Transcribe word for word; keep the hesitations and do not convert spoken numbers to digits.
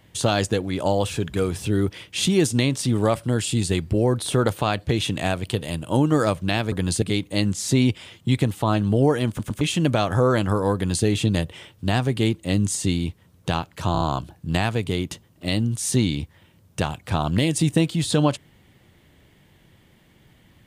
exercise that we all should go through. She is Nancy Ruffner. She's a board-certified patient advocate and owner of Navigate N C. You can find more information about her and her organization at navigate N C dot com. navigate N C dot com. Nancy, thank you so much.